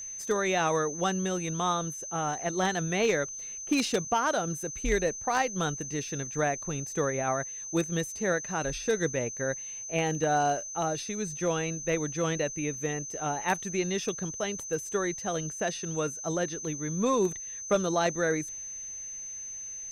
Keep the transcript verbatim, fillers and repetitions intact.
Story Hour, One Million Moms, uh, Atlanta Mayor Keisha Bottoms appeared at Pride Month edition of Drag Queen Story Hour with Miss Terracotta Sugarbaker, and uh, uh, she was joined. They were joined at the event uh, after the initial complaints. The storytelling session was allegedly removed from the library's